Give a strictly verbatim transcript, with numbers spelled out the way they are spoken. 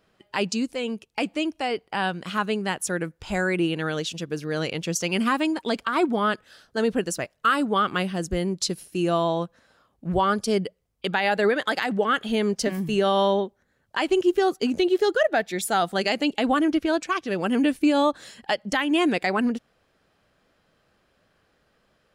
I do think, I think that um, having that sort of parity in a relationship is really interesting. And having that, like, I want, let me put it this way. I want my husband to feel wanted by other women. Like, I want him to mm. feel, I think he feels, you think you feel good about yourself. Like, I think I want him to feel attractive. I want him to feel uh, dynamic. I want him to